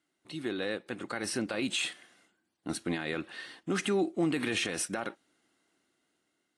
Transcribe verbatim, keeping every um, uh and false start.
motivele pentru care sunt aici, îmi spunea el. Nu știu unde greșesc, dar